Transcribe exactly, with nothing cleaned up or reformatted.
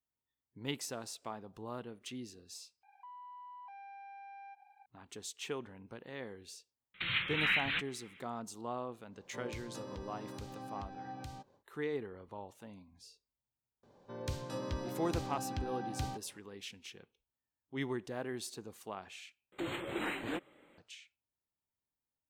makes us by the blood of Jesus not just children, but heirs, benefactors of God's love and the treasures of a life with the Father, Creator of all things. Before the possibilities of this relationship, we were debtors to the flesh.